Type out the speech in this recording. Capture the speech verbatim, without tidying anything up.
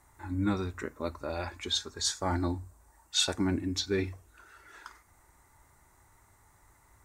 Another drip leg there, just for this final segment into the